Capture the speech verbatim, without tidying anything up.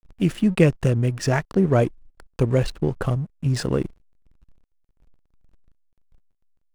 If you get them exactly right, the rest will come easily.